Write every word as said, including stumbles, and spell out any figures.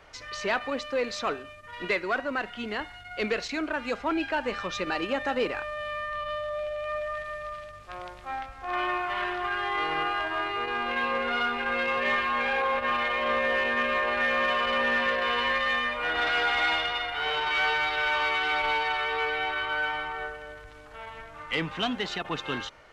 Se ha puesto el sol, de Eduardo Marquina, en versión radiofónica de José María Tavera. En Flandes se ha puesto el sol.